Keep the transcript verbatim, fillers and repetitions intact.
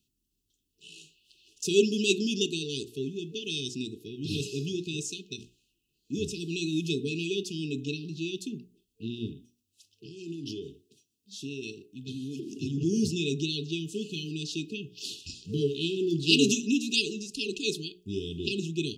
So it would make me look at like, for you a better ass nigga, for you just, if you can accept that. You a type of nigga, you just waiting on your turn to get out of jail too. Mm. I ain't in jail. Shit, you, you, you lose nigga, get out of jail free card when that shit come. Bro, I ain't in jail. How did you, you just got, you just caught a case, right? Yeah, I did. How did you get out?